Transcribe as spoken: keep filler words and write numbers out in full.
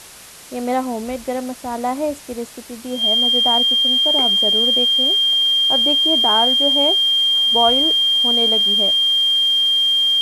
ये मेरा होममेड गरम मसाला है, इसकी रेसिपी भी है मज़ेदार किचन पर, आप ज़रूर देखें। और देखिए दाल जो है बॉईल होने लगी है।